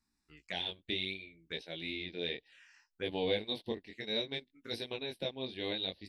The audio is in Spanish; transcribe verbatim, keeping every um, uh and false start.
el camping, de salir, de, de movernos, porque generalmente entre semana estamos yo en la oficina